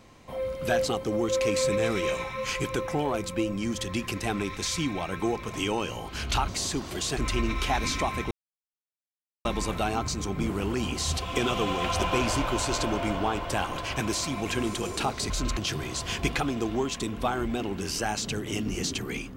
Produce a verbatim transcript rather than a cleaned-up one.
That's not the worst-case scenario. If the chlorides being used to decontaminate the seawater go up with the oil, toxic soup for containing catastrophic levels of dioxins will be released. In other words, the bay's ecosystem will be wiped out, and the sea will turn into a toxic centuries, becoming the worst environmental disaster in history.